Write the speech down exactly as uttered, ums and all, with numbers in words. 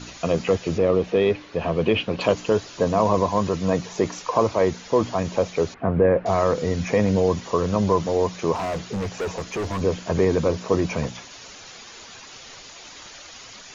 and I've directed the R S A. They have additional testers. They now have one hundred ninety-six qualified full-time testers, and they are in training mode for a number more to have in excess of two hundred available fully trained.